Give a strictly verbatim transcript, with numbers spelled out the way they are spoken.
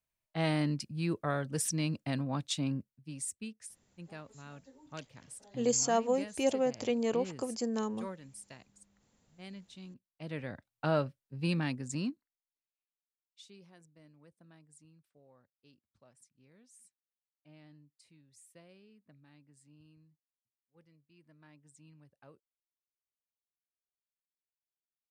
and you are listening and watching V Speaks Think Out Loud podcast. And Лесовой первая тренировка в Динамо. Jordan Staggs, managing editor of V Magazine. She has been with the magazine for eight plus years. And to say the magazine wouldn't be the magazine without